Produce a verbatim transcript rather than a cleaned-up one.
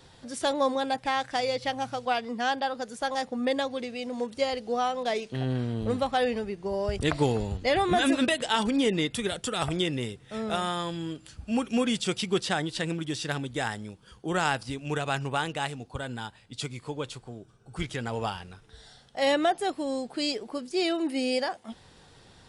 dusanga umwana atakaye cyangwa akagwara intandaro ukazusanga kumenagura ibintu umuvyeyi ari guhangayika urumva ko ari ibintu bigoye yego rero mbega aho nyene tugira turi aho nyene um muri ico kigo cyanyu canke muri iryo shirahamwe ryanyu uravye muri abantu bangahe mukorana ico gikorwa cyo gukurikirana abo bana eh maze kuvyiyumvira